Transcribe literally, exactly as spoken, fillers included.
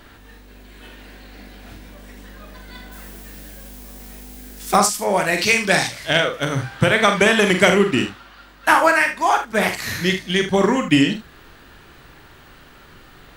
Fast forward, I came back. Uh, uh, pereka mbele nikarudi. Now when I got back, niliporudi,